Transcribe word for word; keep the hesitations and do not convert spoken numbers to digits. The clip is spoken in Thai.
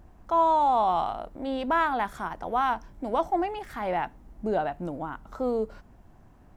ก็มีบ้างแหละค่ะแต่ว่าหนูว่าคงไม่มีใครแบบเบื่อแบบหนูอ่ะคือ